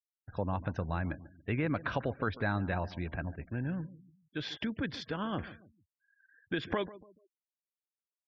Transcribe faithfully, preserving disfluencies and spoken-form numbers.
Called an offensive lineman. They gave him a couple first down. Dallas to be a penalty. I know. Just stupid stuff. This program.